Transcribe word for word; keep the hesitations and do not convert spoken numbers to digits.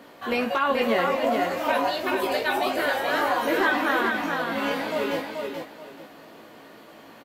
เล็งเป้ากันใหญ่กันใหญ่วันนี้ทำกิจกรรมไม่ทำไม่ทำค่ะ